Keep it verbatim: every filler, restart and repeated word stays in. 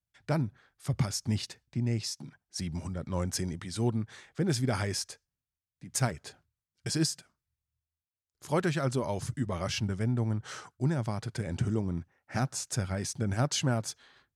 Dann verpasst nicht die nächsten siebenhundertneunzehn Episoden, wenn es wieder heißt Die Zeit. Es ist. Freut euch also auf überraschende Wendungen, unerwartete Enthüllungen, herzzerreißenden Herzschmerz